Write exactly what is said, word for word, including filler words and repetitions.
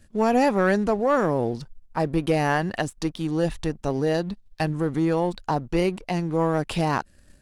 "Whatever in the world?" I began as Dickie lifted the lid and revealed a big Angora cat.